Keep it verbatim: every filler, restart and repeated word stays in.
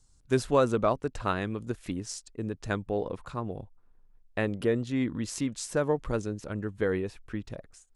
This was about the time of the feast in the temple of Kamo, and Genji received several presents under various pretexts.